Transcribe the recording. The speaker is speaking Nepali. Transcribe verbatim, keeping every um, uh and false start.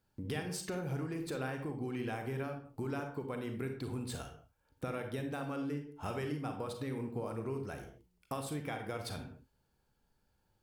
ग्याङ्स्टरहरूले चलाएको गोली लागेर गुलाबको पनि मृत्यु हुन्छ, तर गेन्दामलले हवेलीमा बस्ने उनको अनुरोधलाई अस्वीकार गर्छन्।